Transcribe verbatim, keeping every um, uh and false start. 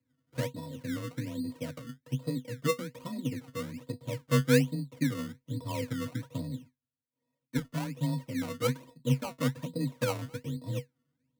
set live in nineteen ninety-seven to create a different kind of experience for test preparation, tutoring, and college admissions planning. This podcast and my books reflect our company's philosophy and